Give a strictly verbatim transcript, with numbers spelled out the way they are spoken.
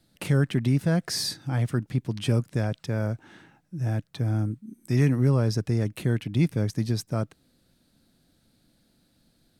character defects. I have heard people joke that uh, that um, they didn't realize that they had character defects. They just thought